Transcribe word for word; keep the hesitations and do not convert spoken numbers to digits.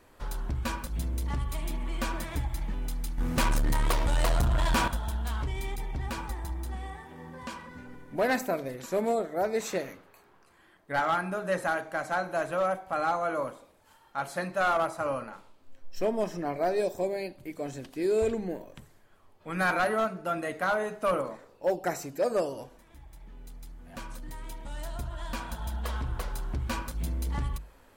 Buenas tardes, somos Radio Shek. Grabando des del Casal de Joves Palau Alòs, al centre de Barcelona. Somos una radio joven y con sentido del humor. Una radio donde cabe todo. O casi todo.